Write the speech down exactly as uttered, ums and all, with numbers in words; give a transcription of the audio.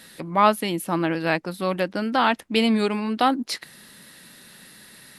Bazı insanlar özellikle zorladığında artık benim yorumumdan